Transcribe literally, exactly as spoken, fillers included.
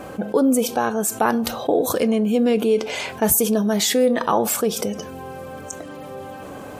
ein unsichtbares Band hoch in den Himmel geht, was dich nochmal schön aufrichtet.